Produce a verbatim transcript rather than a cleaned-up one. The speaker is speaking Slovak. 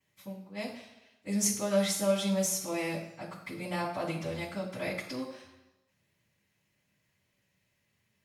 funguje. Tak sme si povedali, že založíme svoje ako keby nápady do nejakého projektu.